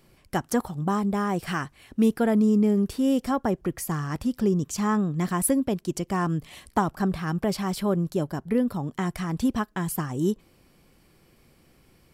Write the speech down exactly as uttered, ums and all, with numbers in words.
กับเจ้าของบ้านได้ค่ะมีกรณีหนึ่งที่เข้าไปปรึกษาที่คลินิกช่างนะคะซึ่งเป็นกิจกรรมตอบคำถามประชาชนเกี่ยวกับเรื่องของอาคารที่พักอาศัย